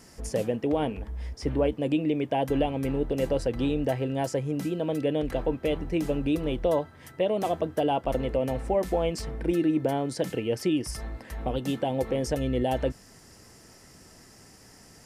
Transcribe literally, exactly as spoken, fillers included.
seventy-one. Si Dwight naging limitado lang ang minuto nito sa game dahil nga sa hindi naman ganon ka-competitive ang game na ito, pero nakapagtala pa rin ito ng four points, three rebounds at three assists. Makikita ang opensang inilatag